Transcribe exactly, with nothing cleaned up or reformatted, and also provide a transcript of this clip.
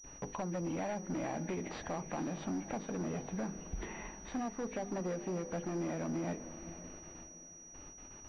kombinerat med bildskapande som passade mig jättebra. Sen har jag fortsatt med det och fördjupat mig mer och mer